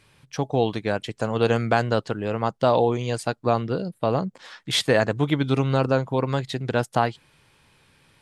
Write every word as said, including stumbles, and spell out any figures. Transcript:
Çok oldu gerçekten. O dönemi ben de hatırlıyorum. Hatta o oyun yasaklandı falan. İşte yani bu gibi durumlardan korumak için biraz takip